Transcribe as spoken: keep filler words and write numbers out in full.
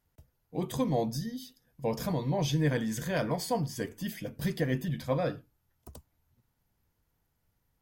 Autrement dit, votre amendement généraliserait à l'ensemble des actifs la précarité du travail.